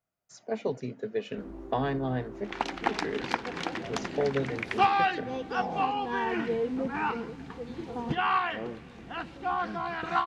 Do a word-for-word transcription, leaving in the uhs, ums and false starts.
Specialty Division Fine Line Features was folded into a picture.